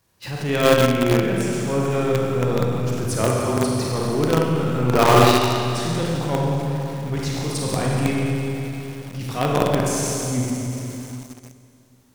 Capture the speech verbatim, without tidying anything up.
Ich hatte ja die letzte Folge äh, 'ne Spezialfolge zum Thema Bouldern. Äh, da habe ich das Feedback bekommen. Da möchte ich kurz drauf eingehen. Die Frage, ob jetzt die